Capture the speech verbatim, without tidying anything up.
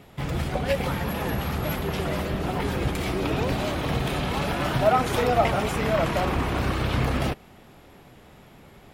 Nalang sira, nalang sira.